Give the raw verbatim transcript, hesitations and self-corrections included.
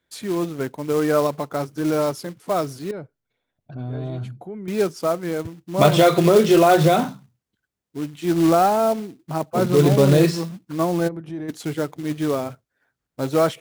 delicioso, velho. Quando eu ia lá pra casa dele, ela sempre fazia. Ah. E a gente comia, sabe? Mano, mas já comeu o de lá já? O de lá, rapaz, o eu não lembro, não lembro direito se eu já comi de lá. Mas eu acho